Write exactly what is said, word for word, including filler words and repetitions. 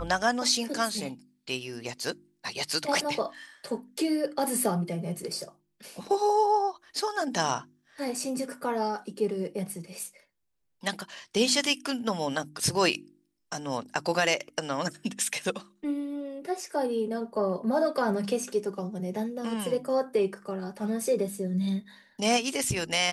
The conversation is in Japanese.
長野新幹線っていうやつあ、やつとか言って。なんか、特急あずさみたいなやつでした。おー、そうなんだ。はい、新宿から行けるやつです。なんか、電車で行くのもなんかすごい、あの、憧れ、あの、なんですけど。うーん、確かになんか窓からの景色とかもね、だんだん移り変うん。わっていくから楽しいですよね。ね、いいですよね。